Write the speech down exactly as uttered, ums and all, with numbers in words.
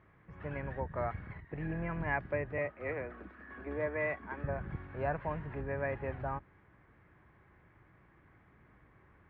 నేను ఒక premium app అయితే give away and ear phones give away అయితే ఇద్దాం